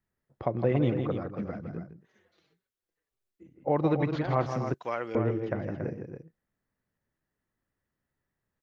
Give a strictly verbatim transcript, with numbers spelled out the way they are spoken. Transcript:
Panda'ya niye bu kadar güvendi? Orada da bir tutarsızlık var böyle hikayede.